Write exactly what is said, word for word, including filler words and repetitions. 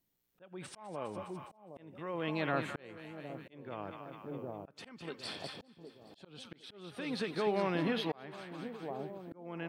that we follow in growing in our faith in God, a template, so to speak. So the things that go on in his life go on in